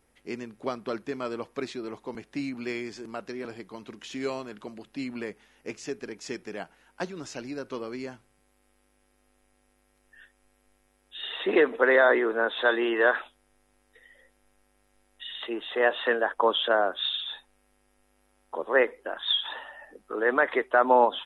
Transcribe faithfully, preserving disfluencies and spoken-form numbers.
en, en cuanto al tema de los precios de los comestibles, materiales de construcción, el combustible, etcétera, etcétera. ¿Hay una salida todavía? Siempre hay una salida si se hacen las cosas correctas. El problema es que estamos